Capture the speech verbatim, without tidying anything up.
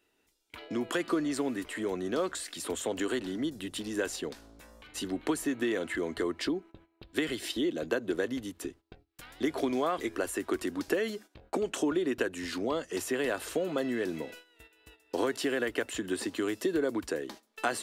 Nous préconisons des tuyaux en inox qui sont sans durée limite d'utilisation. Si vous possédez un tuyau en caoutchouc, vérifiez la date de validité. L'écrou noir est placé côté bouteille, contrôlez l'état du joint et serrez à fond manuellement. Retirez la capsule de sécurité de la bouteille.